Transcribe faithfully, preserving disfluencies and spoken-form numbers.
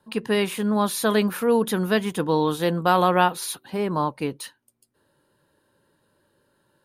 occupation was selling fruit and vegetables in Ballarat's Haymarket.